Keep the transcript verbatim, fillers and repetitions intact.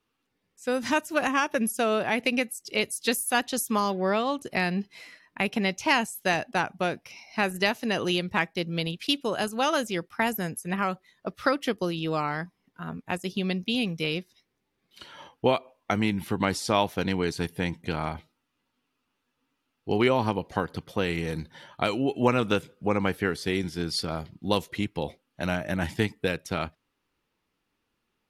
So that's what happens. So I think it's it's just such a small world, and I can attest that that book has definitely impacted many people, as well as your presence and how approachable you are um, as a human being, Dave. Well, I mean, for myself anyways, I think, uh, well, we all have a part to play in. I, w- one of the one of my favorite sayings is uh, love people. And I, and I think that uh,